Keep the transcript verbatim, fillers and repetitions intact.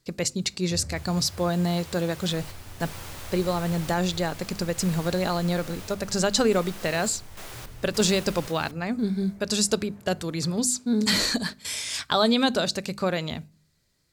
také pesničky, že s kakaom spojené, ktoré akože na privolávania dažďa a takéto veci mi hovorili, ale nerobili to. Tak to začali robiť teraz, pretože je to populárne, mm-hmm. pretože si to pýta turizmus, mm-hmm. ale nemá to až také korene.